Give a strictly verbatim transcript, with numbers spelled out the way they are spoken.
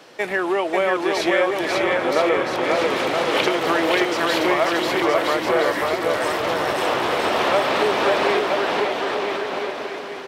In here real well here this year. This year. Another, another, another two or three weeks. Three weeks. We'll see right there.